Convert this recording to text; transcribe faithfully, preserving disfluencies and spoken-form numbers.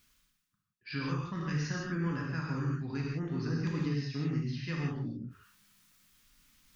Je reprendrai simplement la parole pour répondre aux interrogations des différents groupes.